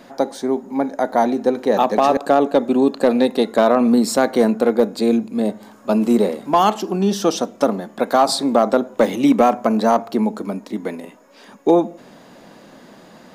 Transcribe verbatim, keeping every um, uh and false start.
तक शिरोमणि अकाली दल के अध्यक्ष आपातकाल का विरोध करने के कारण मीसा के अंतर्गत जेल में बंदी रहे। मार्च उन्नीस सौ सत्तर में प्रकाश सिंह बादल पहली बार पंजाब के मुख्यमंत्री बने। वो